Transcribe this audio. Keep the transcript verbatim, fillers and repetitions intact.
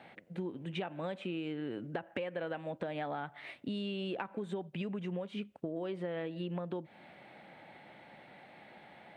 do, do diamante, da pedra da montanha lá, e acusou Bilbo de um monte de coisa e mandou